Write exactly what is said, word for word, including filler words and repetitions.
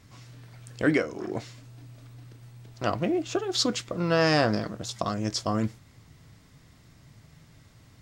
Here we go. Now, maybe should I have switched? Nah, nah, it's fine. It's fine.